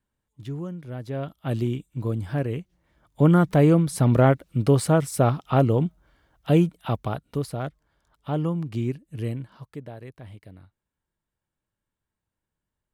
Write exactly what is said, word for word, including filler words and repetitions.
ᱡᱩᱣᱟᱹᱱ ᱨᱟᱡᱟ ᱟᱞᱤ ᱜᱚᱧᱦᱚᱨᱮ ᱚᱱᱟ ᱛᱟᱭᱚᱢ ᱥᱚᱢᱨᱟᱴ ᱫᱚᱥᱟᱨ ᱥᱟᱦᱚ ᱟᱞᱚᱢ ᱟᱭᱤᱡ ᱟᱯᱟᱛ ᱫᱚᱥᱟᱨ ᱟᱞᱚᱢᱜᱤᱨ ᱨᱮᱱ ᱦᱚᱠᱫᱟᱨᱮ ᱛᱟᱦᱮᱸ ᱠᱟᱱᱟ ᱾